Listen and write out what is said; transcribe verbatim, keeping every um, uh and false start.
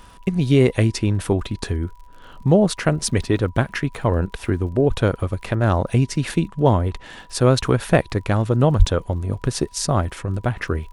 In the year eighteen forty-two, Morse transmitted a battery current through the water of a canal eighty feet wide so as to effect a galvanometer on the opposite side from the battery.